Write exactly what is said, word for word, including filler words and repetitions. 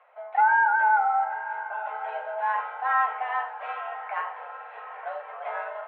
Como se doasse pra cá, sem casa, procurando